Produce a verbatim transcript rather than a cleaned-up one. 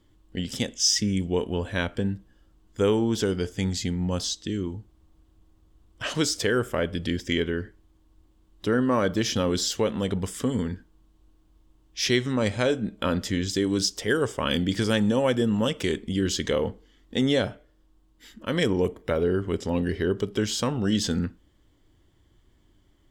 or you can't see what will happen, those are the things you must do. I was terrified to do theater. During my audition, I was sweating like a buffoon. Shaving my head on Tuesday was terrifying because I know I didn't like it years ago. And yeah, I may look better with longer hair, but there's some reason.